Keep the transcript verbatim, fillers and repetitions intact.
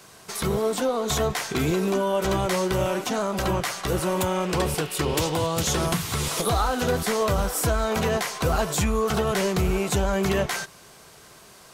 تو جاشم این بار منو در کم کن بذار من واسه تو باشم قلب تو از سنگه بدجور داره می جنگه